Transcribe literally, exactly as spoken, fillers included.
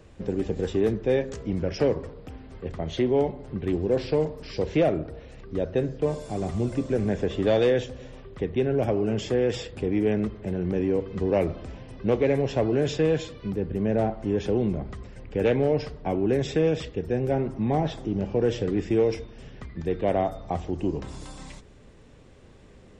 El vicepresidente, inversor, expansivo, riguroso, social y atento a las múltiples necesidades que tienen los abulenses que viven en el medio rural. No queremos abulenses de primera y de segunda. Queremos abulenses que tengan más y mejores servicios de cara a futuro.